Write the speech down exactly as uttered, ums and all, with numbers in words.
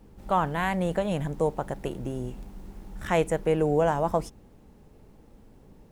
ก่อนหน้านี้ก็ยังทำตัวปกติดีใครจะไปรู้ล่ะว่าเขา